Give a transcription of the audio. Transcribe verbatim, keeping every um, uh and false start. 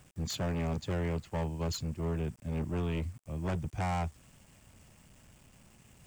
in Sarnia, Ontario. Twelve of us endured it, and it really uh, led the path